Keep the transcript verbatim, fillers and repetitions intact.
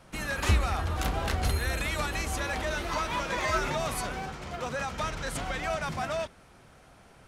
Derriba, derriba Anicia, le quedan cuatro, le quedan dos. Los de la parte superior a Paloma.